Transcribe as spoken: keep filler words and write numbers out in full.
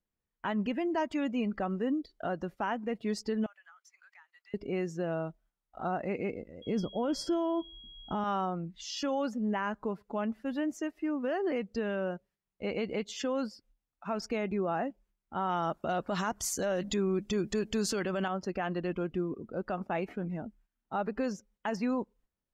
And given that you're the incumbent, uh, the fact that you're still not announcing a candidate is uh, uh, is also um, shows lack of confidence, if you will. It uh, it, it shows how scared you are, uh, uh, perhaps uh, to to to to sort of announce a candidate or to uh, come fight from here, uh, because as you